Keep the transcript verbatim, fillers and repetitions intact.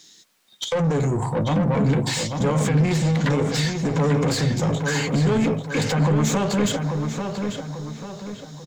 Son de lujo, ¿no? Yo feliz de, de poder presentar. Y hoy está con nosotros,